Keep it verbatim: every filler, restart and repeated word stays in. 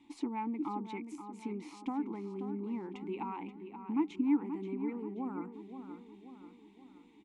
Surrounding objects seemed startlingly near to the eye, much nearer than they really were.